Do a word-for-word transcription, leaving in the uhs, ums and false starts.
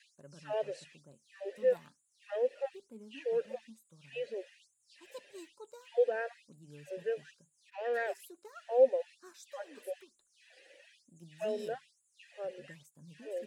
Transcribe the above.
пробормотал попугай. Туда. И повернул в обратную сторону. А теперь куда? Удивилась картошка. Сюда? А что у нас тут? Где? Попугай остановился